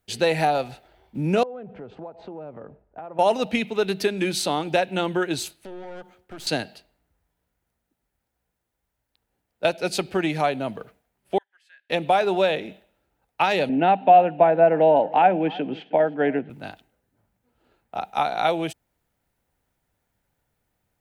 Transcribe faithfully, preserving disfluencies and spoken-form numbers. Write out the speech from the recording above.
They have no interest whatsoever. Out of all of the people that attend New Song, that number is four percent. That, that's a pretty high number. four percent. And by the way, I am not bothered by that at all. I wish it was far greater than that. I, I wish